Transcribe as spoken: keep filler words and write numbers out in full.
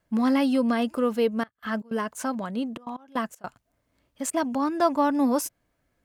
मलाई यो माइक्रोवेभमा आगो लाग्छ भनी डर लाग्छ। यसलाई बन्द गर्नुहोस्।